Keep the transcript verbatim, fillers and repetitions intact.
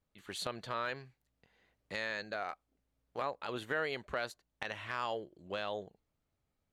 for some time, and, uh, well, I was very impressed at how well